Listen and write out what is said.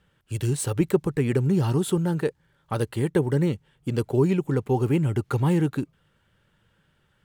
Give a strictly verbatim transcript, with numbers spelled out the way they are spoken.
இது சபிக்கப்பட்ட இடம்னு யாரோ சொன்னாங்க, அத கேட்ட உடனே இந்த கோயிலுக்குள்ள போகவே நடுக்கமா இருக்கு.